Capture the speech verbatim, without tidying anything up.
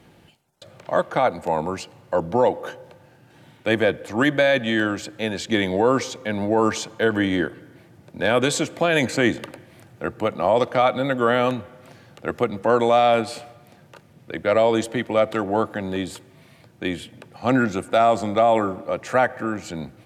Our cotton farmers are broke. They've had three bad years, and it's getting worse and worse every year. Now this is planting season. They're putting all the cotton in the ground. They're putting fertilizer. They've got all these people out there working these, these hundreds of thousand dollar uh, tractors and